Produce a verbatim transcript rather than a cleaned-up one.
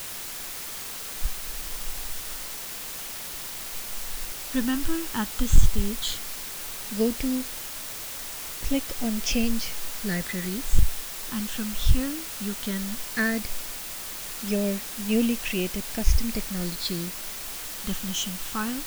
Remember, at this stage, go to click on Change Libraries, and from here you can add your newly created custom technology definition file